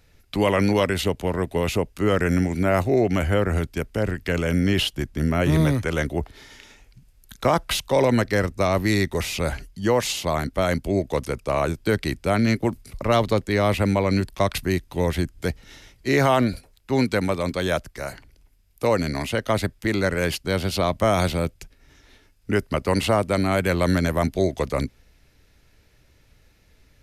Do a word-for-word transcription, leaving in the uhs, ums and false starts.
tuolla nuorisoporukoissa ole pyörinyt, mutta nämä huumehörhöt ja perkeleen nistit, niin mä mm. ihmettelen, kun kaksi, kolme kertaa viikossa jossain päin puukotetaan ja tökitään niin kuin rautatieasemalla nyt kaksi viikkoa sitten ihan tuntematonta jätkää. Toinen on sekaisin pillereistä ja se saa päähänsä, että nyt mä ton saatana edellä menevän puukotan.